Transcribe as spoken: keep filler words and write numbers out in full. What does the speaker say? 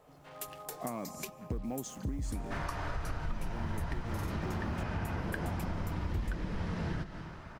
Uh, but most recently, you know, one of your biggest